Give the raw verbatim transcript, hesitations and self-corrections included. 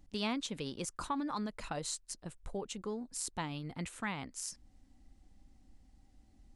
The anchovy is common on the coasts of Portugal, Spain, and France.